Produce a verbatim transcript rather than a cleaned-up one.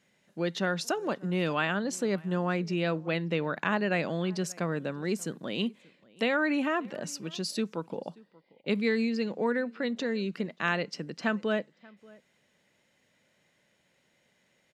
which are somewhat new. I honestly have no idea when they were added. I only discovered them recently. They already have this, which is super cool. If you're using Order Printer, you can add it to the template.